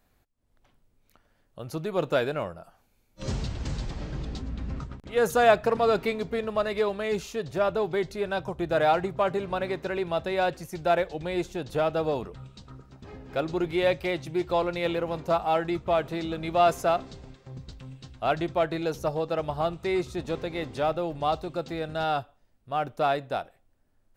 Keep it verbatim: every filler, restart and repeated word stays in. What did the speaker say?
ಒಂದು ಸುದ್ದಿ ಬರ್ತಾ ಇದೆ ನೋಡೋಣ. ಪಿಎಸ್ಐ ಅಕ್ರಮದ ಕಿಂಗ್ ಪಿನ್ ಮನೆಗೆ ಉಮೇಶ್ ಜಾಧವ್ ಭೇಟಿಯನ್ನ ಕೊಟ್ಟಿದ್ದಾರೆ. ಆರ್ ಡಿ ಪಾಟೀಲ್ ಮನೆಗೆ ತೆರಳಿ ಮತಯಾಚಿಸಿದ್ದಾರೆ ಉಮೇಶ್ ಜಾಧವ್ ಅವರು. ಕಲಬುರಗಿಯ ಕೆಎಚ್ಬಿ ಕಾಲೋನಿಯಲ್ಲಿರುವಂತಹ ಆರ್ ಡಿ ಪಾಟೀಲ್ ನಿವಾಸ. ಆರ್ ಡಿ ಪಾಟೀಲ್ ಸಹೋದರ ಮಹಾಂತೇಶ್ ಜೊತೆಗೆ ಜಾಧವ್ ಮಾತುಕತೆಯನ್ನ ಮಾಡ್ತಾ ಇದ್ದಾರೆ.